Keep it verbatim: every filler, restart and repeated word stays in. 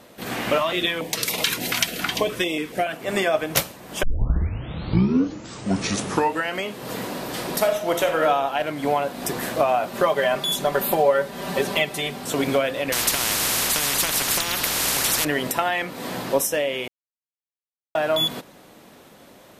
But all you do is put the product in the oven, which is programming. Touch whichever uh, item you want it to uh, program. So number four is empty, so we can go ahead and enter time. So when you touch the clock, which is entering time, we'll say item.